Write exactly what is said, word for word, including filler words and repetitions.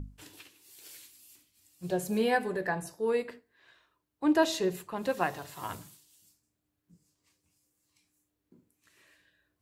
Und das Meer wurde ganz ruhig und das Schiff konnte weiterfahren.